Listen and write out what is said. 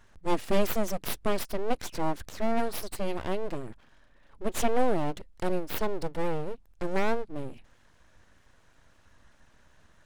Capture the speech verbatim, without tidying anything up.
Their faces expressed a mixture of curiosity and anger, which annoyed, and in some degree, alarmed me.